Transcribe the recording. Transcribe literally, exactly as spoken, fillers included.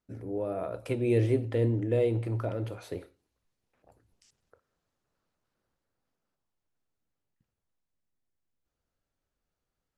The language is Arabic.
وكبير جدا لا يمكنك أن تحصيه.